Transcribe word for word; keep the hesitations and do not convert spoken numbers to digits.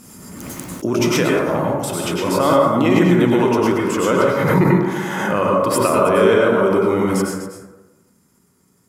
Určite áno, osvedčilo sa. Nie, že by nebolo čo vylepšovať. To stále je, uvedomujeme sa